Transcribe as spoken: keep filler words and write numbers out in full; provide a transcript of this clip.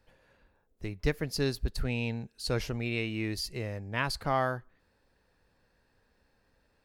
the differences between social media use in NASCAR,